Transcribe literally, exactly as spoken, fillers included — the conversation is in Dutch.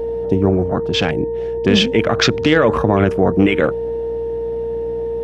een jongen hoort te zijn. Dus ik accepteer ook gewoon het woord nigger.